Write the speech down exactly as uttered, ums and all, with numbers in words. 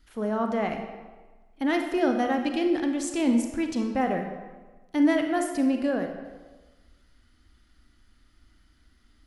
Flee all day. And I feel that I begin to understand his preaching better, and that it must do me good.